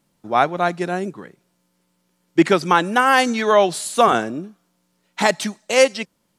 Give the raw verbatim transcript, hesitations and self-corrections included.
Why would I get angry? Because my nine-year-old son had to educate